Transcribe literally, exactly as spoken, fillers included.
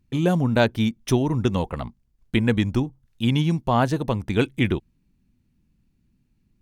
എല്ലാം ഉണ്ടാക്കി ചോറുണ്ടു നോക്കണം പിന്നെ ബിന്ദു ഇനിയും പാചകപംക്തികൾ ഇടൂ